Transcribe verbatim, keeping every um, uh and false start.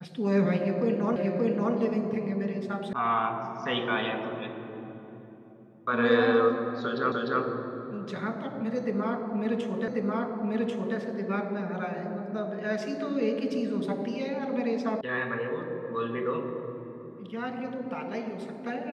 वस्तु है भाई, ये कोई नॉन ये कोई नॉन लिविंग थिंग है मेरे हिसाब से। हाँ सही कहा यार तुमने। पर तो यार, अ, सुलझाओ सुलझाओ। जहां तक मेरे दिमाग मेरे छोटे से दिमाग में आ रहा है, मतलब ऐसी तो एक ही चीज हो सकती है यार मेरे हिसाब। क्या है भाई वो, बोल भी दो। यार ये तो ताला ही हो सकता है।